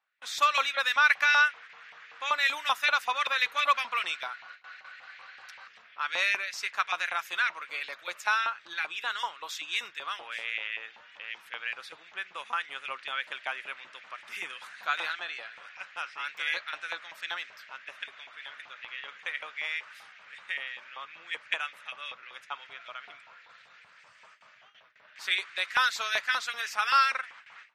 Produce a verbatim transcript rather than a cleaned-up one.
Solo libre de marca. Pone el uno a cero a favor del cuadro Pamplónica. A ver si es capaz de reaccionar, porque le cuesta la vida, no, lo siguiente, vamos. Pues en febrero se cumplen dos años de la última vez que el Cádiz remontó un partido. Cádiz-Almería, antes, que, antes del confinamiento. Antes del confinamiento, así que yo creo que eh, no es muy esperanzador lo que estamos viendo ahora mismo. Sí, descanso, descanso en el Sadar.